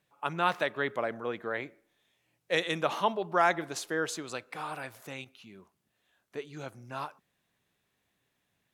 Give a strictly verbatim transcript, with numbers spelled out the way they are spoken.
I'm not that great, but I'm really great. And, and the humble brag of this Pharisee was like, God, I thank you that you have not